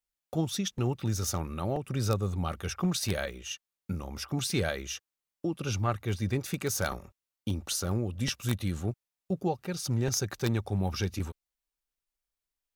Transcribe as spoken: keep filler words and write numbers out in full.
consiste na utilização não autorizada de marcas comerciais, nomes comerciais, outras marcas de identificação, impressão ou dispositivo ou qualquer semelhança que tenha como objetivo